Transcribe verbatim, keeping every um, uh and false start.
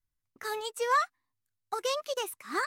こんにちは。お元気ですか？